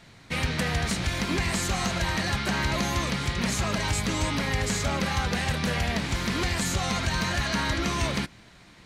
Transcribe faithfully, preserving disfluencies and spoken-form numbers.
Me sobra el ataúd, me sobras tú, me sobra verte, me sobra